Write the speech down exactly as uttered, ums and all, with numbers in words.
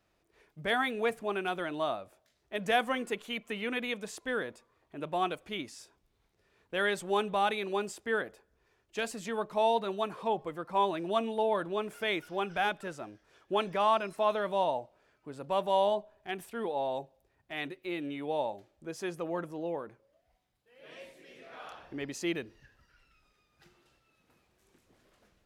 bearing with one another in love, endeavoring to keep the unity of the Spirit and the bond of peace. There is one body and one Spirit, just as you were called in one hope of your calling, one Lord, one faith, one baptism, one God and Father of all, who is above all and through all and in you all. This is the word of the Lord. Thanks be to God. You may be seated.